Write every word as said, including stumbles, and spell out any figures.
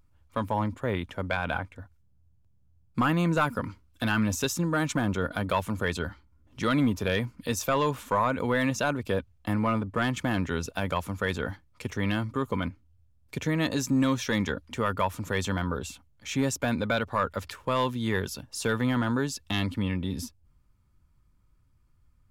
from falling prey to a bad actor. My name's Akram, and I'm an assistant branch manager at Gulf and Fraser. Joining me today is fellow fraud awareness advocate and one of the branch managers at Gulf and Fraser, Katrina Bruckelman. Katrina is no stranger to our Gulf and Fraser members. She has spent the better part of twelve years serving our members and communities.